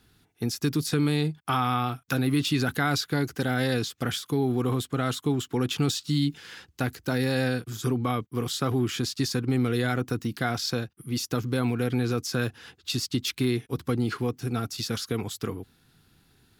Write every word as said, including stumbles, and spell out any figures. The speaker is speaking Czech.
institucemi a ta největší zakázka, která je s pražskou vodohospodářskou společností, tak ta je zhruba v rozsahu šest sedm miliard a týká se výstavby a modernizace čističky odpadních vod na Císařském ostrovu.